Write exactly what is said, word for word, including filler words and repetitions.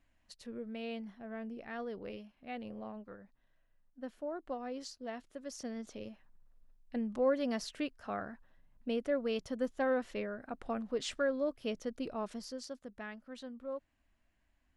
to remain around the alleyway any longer. The four boys left the vicinity and, boarding a streetcar, made their way to the thoroughfare upon which were located the offices of the bankers and brokers.